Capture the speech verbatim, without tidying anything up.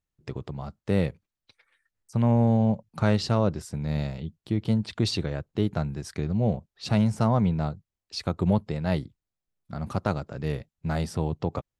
ってこともあって、その会社はですね、一級建築士がやっていたんですけれども、社員さんはみんな資格持っていないあの方々で、内装とか